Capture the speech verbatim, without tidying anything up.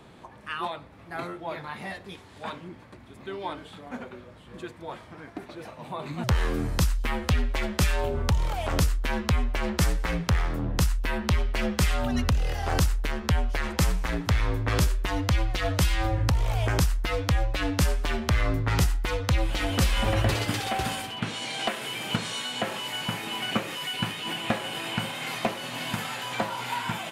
Ow. One. No, one. Yeah, my head. One. Just do one. Just one. Just one.